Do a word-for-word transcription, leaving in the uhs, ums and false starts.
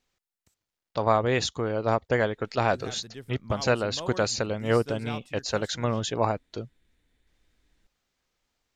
Ta vajab eeskuju ja tahab tegelikult lähedust. Nipp on selles, kuidas selleni jõuda nii, et see oleks mõnus ja vahetu.